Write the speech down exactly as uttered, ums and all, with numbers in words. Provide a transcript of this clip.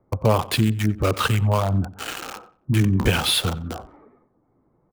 partie du patrimoine d'une personne.